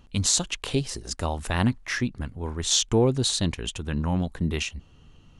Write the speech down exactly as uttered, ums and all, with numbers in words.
In such cases, galvanic treatment will restore the centers to their normal condition.